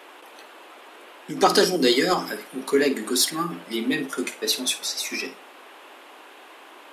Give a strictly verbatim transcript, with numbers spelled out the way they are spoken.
Nous partageons d'ailleurs, avec mon collègue Gosselin, les mêmes préoccupations sur ces sujets.